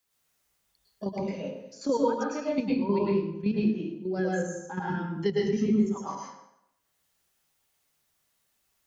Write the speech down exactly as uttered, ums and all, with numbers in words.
Okay, so what kept me going really was um, the feelings of